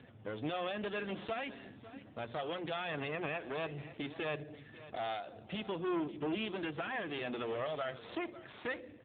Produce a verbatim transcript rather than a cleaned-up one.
There's no end of it in sight. I saw one guy on the internet read, he said, uh, people who believe and desire the end of the world are sick, sick,